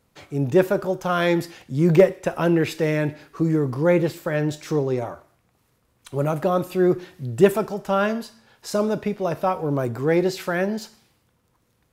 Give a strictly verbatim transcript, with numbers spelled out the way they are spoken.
In difficult times, you get to understand who your greatest friends truly are. When I've gone through difficult times, some of the people I thought were my greatest friends